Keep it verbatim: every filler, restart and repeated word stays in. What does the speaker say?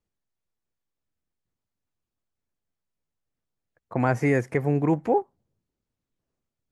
¿Cómo así? ¿Es que fue un grupo?